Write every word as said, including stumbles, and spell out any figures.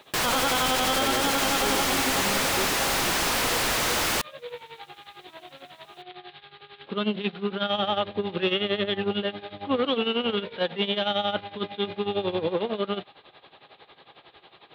కృంజిగురాకు వ్రేళుల కురుల్ తడియార్పుచుగోరు